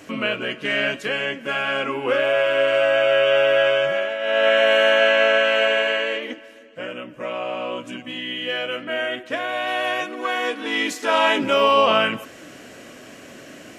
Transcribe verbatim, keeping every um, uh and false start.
Man, they can't take that away. And I'm proud to be an American, where at least I know I'm